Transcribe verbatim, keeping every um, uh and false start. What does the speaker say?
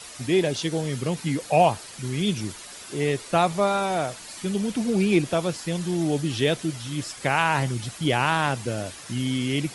dele, aí chega o Homem Branco e ó, do índio, estava é, sendo muito ruim, ele estava sendo objeto de escárnio, de piada, e ele